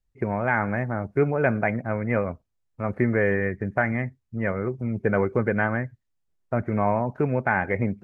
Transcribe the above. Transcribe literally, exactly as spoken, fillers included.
chúng nó làm ấy, mà cứ mỗi lần đánh à, nhiều làm phim về chiến tranh ấy, nhiều lúc chiến đấu với quân Việt Nam ấy, xong chúng nó cứ mô tả cái hình